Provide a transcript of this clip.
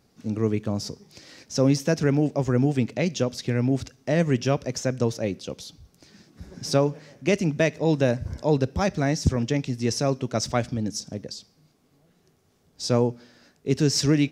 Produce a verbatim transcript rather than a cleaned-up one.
in Groovy console. So instead remove, of removing eight jobs, he removed every job except those eight jobs. So getting back all the, all the pipelines from Jenkins D S L took us five minutes, I guess. So it was really